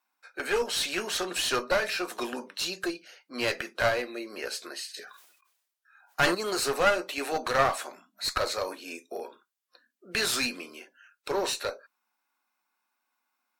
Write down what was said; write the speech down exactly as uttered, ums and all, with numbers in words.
вел Сьюсон все дальше вглубь дикой, необитаемой местности. «Они называют его графом», — сказал ей он. «Без имени, просто